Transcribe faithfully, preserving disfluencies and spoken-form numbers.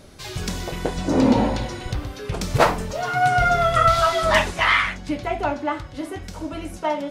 J'ai peut-être un plan. J'essaie de trouver les super-héros.